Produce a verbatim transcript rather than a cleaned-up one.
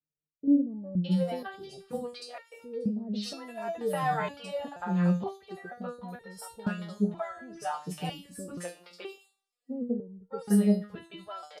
In nineteen forty, I think, she would have had a fair idea about how popular a book with the subtitle Quarren's Last Case was going to be. Rosalind would be well